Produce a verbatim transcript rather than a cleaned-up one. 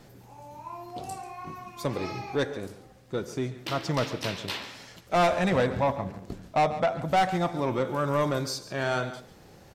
Somebody, Rick did. Good, see? Not too much attention. Uh, anyway, welcome. Uh, ba- backing up a little bit, we're in Romans, and